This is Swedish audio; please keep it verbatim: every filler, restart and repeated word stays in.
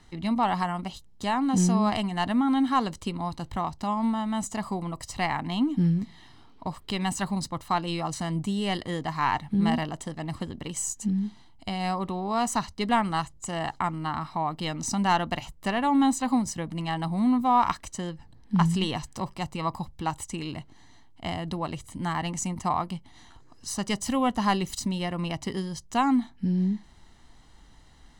studion bara här om veckan mm. så ägnade man en halvtimme åt att prata om menstruation och träning. Mm. Och menstruationsbortfall är ju alltså en del i det här mm. med relativ energibrist. Mm. Eh, och då satt ju bland annat eh, Anna Hagen där och berättade om menstruationsrubbningar när hon var aktiv mm. atlet och att det var kopplat till eh, dåligt näringsintag. Så att jag tror att det här lyfts mer och mer till ytan. Mm.